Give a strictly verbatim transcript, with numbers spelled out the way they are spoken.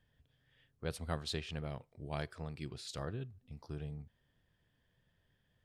We had some conversation about why Kalungi was started, including